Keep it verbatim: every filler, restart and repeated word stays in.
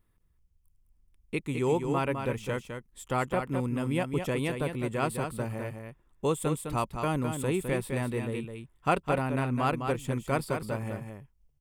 ਇੱਕ ਯੋਗ ਮਾਰਗਦਰਸ਼ਕ ਸਟਾਰਟਅੱਪ ਨੂੰ ਨਵੀਆਂ ਉਚਾਈਆਂ ਤੱਕ ਲਿਜਾ ਸਕਦਾ ਹੈ, ਉਹ ਸੰਸਥਾਪਕਾਂ ਨੂੰ ਸਹੀ ਫੈਸਲਿਆਂ ਦੇ ਲਈ ਹਰ ਤਰ੍ਹਾਂ ਨਾਲ ਮਾਰਗਦਰਸ਼ਨ ਕਰ ਸਕਦਾ ਹੈ।